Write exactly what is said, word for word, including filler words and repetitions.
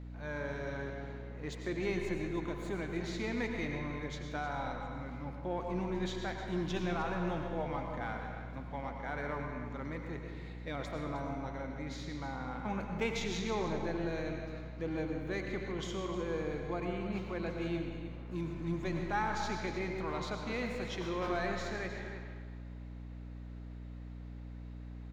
eh, esperienze di educazione d'insieme che in un'università non può, in un'università in generale non può mancare, non può mancare, era un, veramente era stata una, una grandissima una decisione del, del vecchio professor eh, Guarini, quella di in, inventarsi che dentro la Sapienza ci doveva essere